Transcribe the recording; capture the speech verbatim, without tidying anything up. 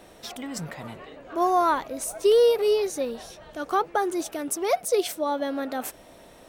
nicht lösen können. Boah, ist die riesig. Da kommt man sich ganz winzig vor, wenn man da